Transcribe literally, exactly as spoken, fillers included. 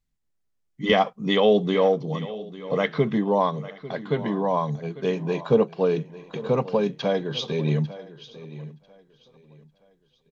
Yeah, the old, the old one. But I could be wrong. I could be wrong. They they, they could have played. They could have played Tiger Stadium.